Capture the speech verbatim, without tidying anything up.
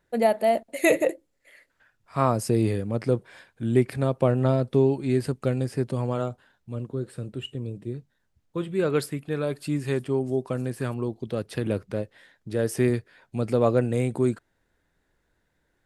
हो जाता है। हाँ सही है। मतलब लिखना पढ़ना तो ये सब करने से तो हमारा मन को एक संतुष्टि मिलती है। कुछ भी अगर सीखने लायक चीज़ है जो वो करने से हम लोग को तो अच्छा ही लगता है। जैसे मतलब अगर नई कोई